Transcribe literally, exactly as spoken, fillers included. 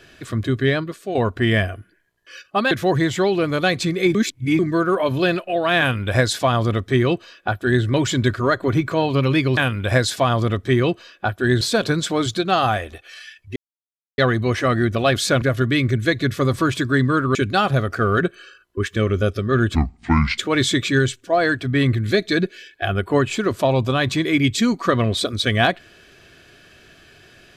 from two p m to four p m Ahmed, for his role in the nineteen eighty murder of Lynn Orand, has filed an appeal after his motion to correct what he called an illegal and has filed an appeal after his sentence was denied. Gary Bush argued the life sentence after being convicted for the first-degree murder should not have occurred. Bush noted that the murder took place twenty-six years prior to being convicted, and the court should have followed the nineteen eighty-two Criminal Sentencing Act.